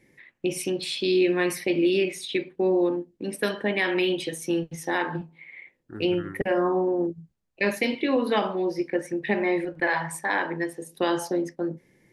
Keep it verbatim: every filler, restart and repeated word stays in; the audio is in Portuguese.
me sentir mais feliz, tipo, instantaneamente, assim, sabe? Uhum. Então, eu sempre uso a música, assim, para me ajudar, sabe? Nessas situações, quando